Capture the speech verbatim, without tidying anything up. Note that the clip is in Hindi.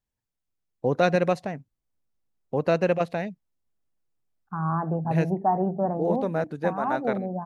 होता है तेरे पास टाइम? होता है तेरे पास टाइम? हाँ, देखा मैं भी कर ही तो रही वो हूँ। तो मैं तुझे क्या मना कर बोलेगा?